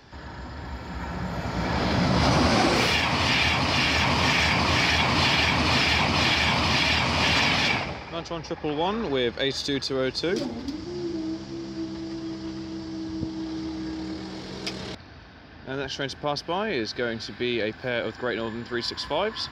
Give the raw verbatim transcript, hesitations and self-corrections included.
Mantron triple one with H two two oh two. And the next train to pass by is going to be a pair of Great Northern three sixty-fives.